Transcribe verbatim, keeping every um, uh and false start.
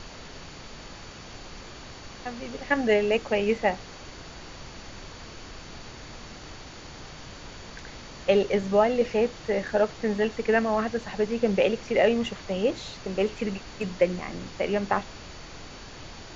حبيبي الحمد لله كويسة. الأسبوع اللي فات خرجت نزلت كده مع واحدة صاحبتي، كان بقالي كتير قوي ما شفتهاش، كان بقالي كتير جدا يعني تقريبا بتاع